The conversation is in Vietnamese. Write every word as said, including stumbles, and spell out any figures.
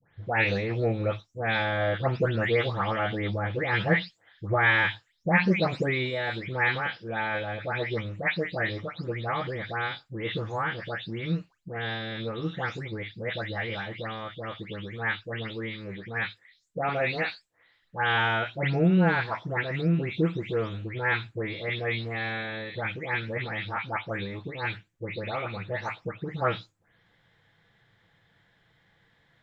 Tài liệu nguồn lực và thông tin này kia của họ là đều bằng tiếng Anh hết, và các cái công ty Việt Nam á, là là người ta hay dùng các cái tài liệu các thông tin đó để người ta địa phương hóa, người ta chuyển uh, ngữ sang tiếng Việt để ta dạy lại cho cho thị trường Việt Nam, cho nhân viên người Việt Nam. Cho nên nhé, à, em muốn uh, học nhanh, em muốn đi trước thị trường Việt Nam thì em nên uh, rằng tiếng Anh để mà em học đọc tài liệu tiếng Anh, thì từ đó là mình sẽ học trực tiếp hơn.